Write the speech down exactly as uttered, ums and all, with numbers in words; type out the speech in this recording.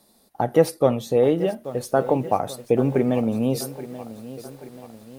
Aquest consell està compost per un primer ministre.